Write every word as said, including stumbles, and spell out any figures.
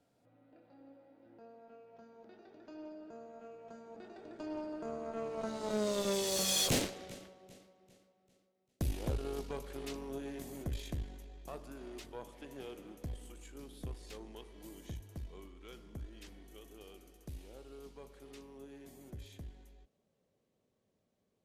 Diyarbakırlıymış, adı Bahtiyar, suçu sosyalmakmış, öğrendiğim kadar. Diyarbakırlıymış.